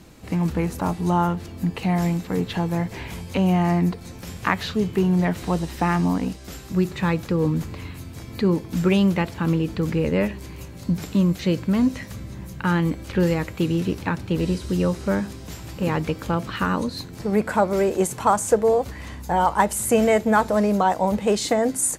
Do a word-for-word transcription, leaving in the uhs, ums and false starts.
Thing based off love and caring for each other and actually being there for the family. We try to to bring that family together in treatment and through the activity, activities we offer at the clubhouse. Recovery is possible. Uh, I've seen it not only in my own patients,